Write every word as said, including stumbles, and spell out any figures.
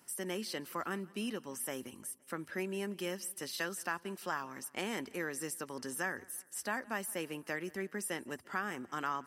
Destination for unbeatable savings. From premium gifts to show-stopping flowers and irresistible desserts. Start by saving thirty-three percent with Prime on all